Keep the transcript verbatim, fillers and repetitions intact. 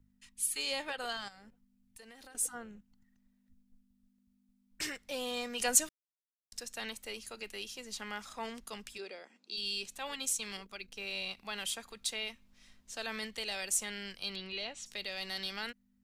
Sí, es verdad. Tenés razón. Eh, mi canción favorita está en este disco que te dije, se llama Home Computer. Y está buenísimo porque, bueno, yo escuché solamente la versión en inglés, pero en alemán